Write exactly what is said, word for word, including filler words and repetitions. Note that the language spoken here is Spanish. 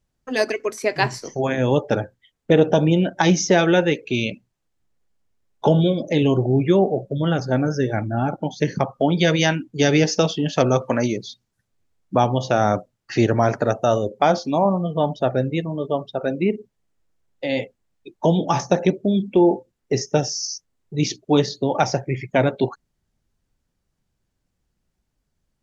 La otra por si acaso. fue otra. Pero también ahí se habla de que cómo el orgullo o cómo las ganas de ganar, no sé, Japón ya habían, ya había Estados Unidos hablado con ellos. Vamos a firmar el tratado de paz, no, no nos vamos a rendir, no nos vamos a rendir. Eh, ¿cómo, hasta qué punto estás dispuesto a sacrificar a tu